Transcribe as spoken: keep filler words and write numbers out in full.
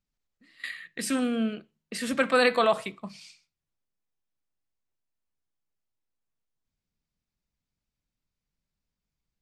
Es un, es un superpoder ecológico.